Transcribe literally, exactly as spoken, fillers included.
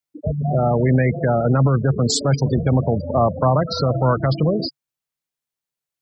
Uh, we make uh, a number of different specialty chemical uh, products uh, for our customers.